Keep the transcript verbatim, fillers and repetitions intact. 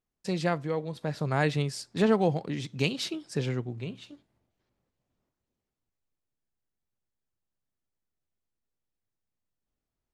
Você já viu alguns personagens. Já jogou Ro- Genshin? Você já jogou Genshin?